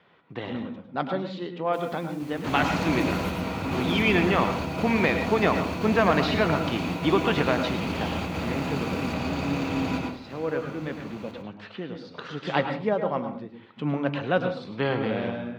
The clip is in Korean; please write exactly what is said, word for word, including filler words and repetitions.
네. 되는 거죠. 남창희 씨 좋아하죠 당진잼? 맞습니다. 이 위는요 홈맨, 혼영, 혼자만의 시간 갖기 이것도 제가 칩니다. 세월의 흐름의 부류가 정말 특이해졌어. 그렇죠. 아니 특이하다고 하면 이제 좀 뭔가 달라졌어. 네네. 네.